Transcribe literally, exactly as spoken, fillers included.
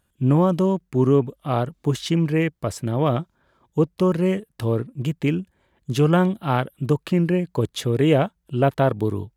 ᱱᱚᱣᱟ ᱫᱚ ᱯᱩᱨᱩᱵᱽ ᱟᱨ ᱯᱩᱪᱷᱤᱢ ᱨᱮ ᱯᱟᱥᱱᱟᱣᱟ, ᱩᱛᱛᱚᱨ ᱨᱮ ᱛᱷᱚᱨ ᱜᱤᱛᱤᱞ ᱡᱚᱞᱟᱝ ᱟᱨ ᱫᱚᱠᱷᱤᱱ ᱨᱮ ᱠᱚᱪᱪᱷᱚ ᱨᱮᱭᱟᱜ ᱞᱟᱛᱟᱨ ᱵᱩᱨᱩ ᱾